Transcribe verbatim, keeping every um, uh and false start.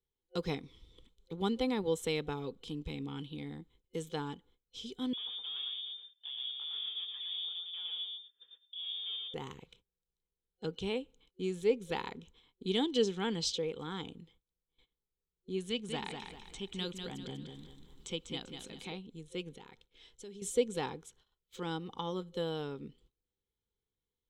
Okay. One thing I will say about King Paimon here is that he un zag. Okay? You zigzag. You don't just run a straight line. You zigzag. zigzag. Take, Take notes, notes, Brendan. Brendan. Take, Take notes, notes, okay? You zigzag. So he zigzags from all of the